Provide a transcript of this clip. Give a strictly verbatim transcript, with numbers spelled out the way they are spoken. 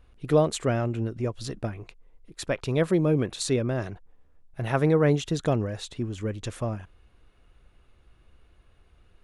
He glanced round and at the opposite bank, expecting every moment to see a man, and having arranged his gun rest, he was ready to fire.